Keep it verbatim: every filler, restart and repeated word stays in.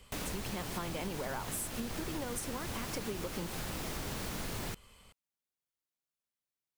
You can't find anywhere else, including those who aren't actively looking for